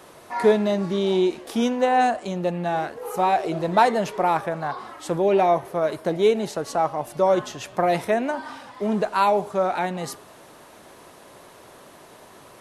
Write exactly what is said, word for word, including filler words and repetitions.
können die Kinder in den, in den beiden Sprachen, sowohl auf Italienisch als auch auf Deutsch, sprechen und auch eine